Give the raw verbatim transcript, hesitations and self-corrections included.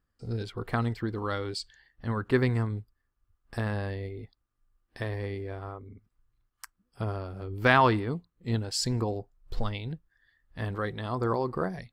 as we're counting through the rows, and we're giving them a, a, um, a value in a single plane, and right now they're all gray.